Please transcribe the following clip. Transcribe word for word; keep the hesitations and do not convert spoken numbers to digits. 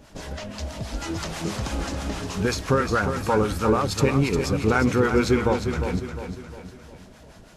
This program follows the last ten years of Land Rover's involvement in